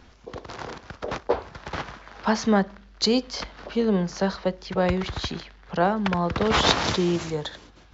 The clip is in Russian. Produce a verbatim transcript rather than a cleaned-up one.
посмотреть фильм захватывающий про молодежь триллер